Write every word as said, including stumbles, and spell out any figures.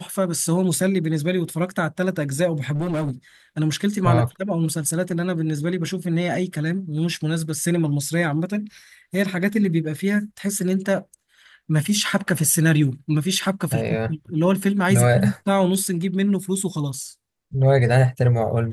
تحفه، بس هو مسلي بالنسبه لي، واتفرجت على الثلاث اجزاء وبحبهم قوي. انا مشكلتي مع اه. الافلام او المسلسلات اللي انا بالنسبه لي بشوف ان هي اي كلام ومش مناسبه السينما المصريه عامه، هي الحاجات اللي بيبقى فيها تحس ان انت مفيش حبكه في السيناريو، مفيش حبكه في القصه، ايوه. اللي هو الفيلم اللي عايز هو يكون ساعه ونص نجيب منه فلوس وخلاص. اللي هو يا جدعان احترموا عقولنا.